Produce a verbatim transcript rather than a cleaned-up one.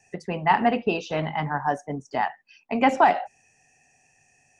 between that medication and her husband's death. And guess what?